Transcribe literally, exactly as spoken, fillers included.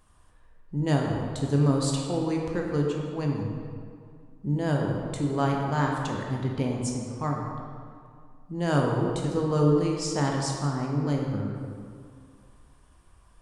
No to the most holy privilege of women. No to light laughter and a dancing heart. No to the lowly, satisfying labor.